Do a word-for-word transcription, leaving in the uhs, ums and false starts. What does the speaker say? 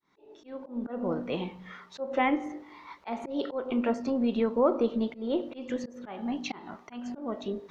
Cucumber बोलते हैं। So friends, ऐसे ही और इंटरेस्टिंग वीडियो को देखने के लिए please do subscribe my channel. Thanks for watching.